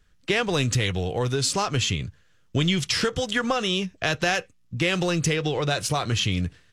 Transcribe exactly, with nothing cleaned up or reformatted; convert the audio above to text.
gambling table or this slot machine. When you've tripled your money at that gambling table or that slot machine,